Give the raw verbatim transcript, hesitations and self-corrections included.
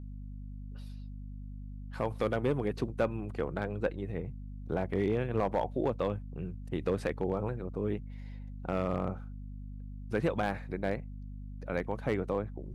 Không, tôi đang biết một cái trung tâm kiểu đang dạy như thế, là cái lò võ cũ của tôi. Ừ, thì tôi sẽ cố gắng là kiểu tôi ờ, giới thiệu bà đến đấy. Ở đấy có thầy của tôi cũng